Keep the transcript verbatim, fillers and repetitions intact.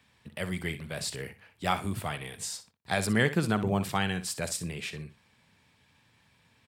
every great investor, Yahoo Finance. As America's number one finance destination,